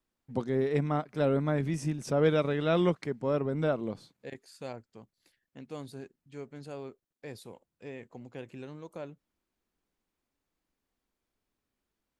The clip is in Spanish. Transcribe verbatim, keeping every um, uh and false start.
Porque es más, claro, es más difícil saber arreglarlos que poder venderlos. Exacto. Entonces, yo he pensado eso, eh, como que alquilar un local